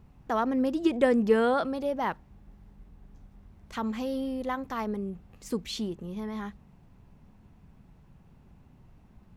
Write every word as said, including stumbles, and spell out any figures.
แต่ว่ามันไม่ได้ยืดเดินเยอะไม่ได้แบบทำให้ร่างกายมันสูบฉีดอย่างนี้ใช่ไหมคะ